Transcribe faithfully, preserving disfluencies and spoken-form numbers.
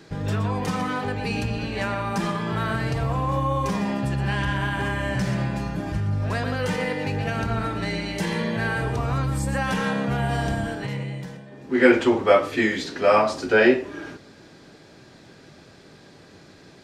Don't wanna be on my own tonight. When will it be coming? I won't stop running. We're going to talk about fused glass today.